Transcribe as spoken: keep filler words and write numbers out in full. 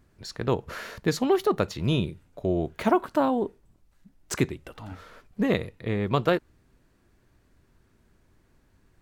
ですけど、でその人たちにこうキャラクターをつけていったと。で、えーまあ、だい